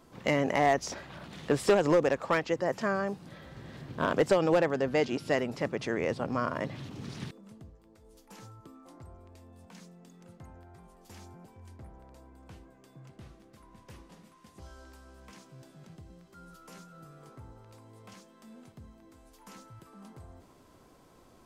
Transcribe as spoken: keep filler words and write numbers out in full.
and adds, it still has a little bit of crunch at that time. Um, it's on whatever the veggie setting temperature is on mine.